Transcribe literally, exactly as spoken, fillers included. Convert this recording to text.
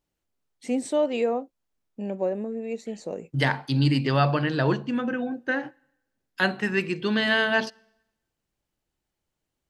Sin sodio, no podemos vivir sin sodio. Ya, y mire, y te voy a poner la última pregunta antes de que tú me hagas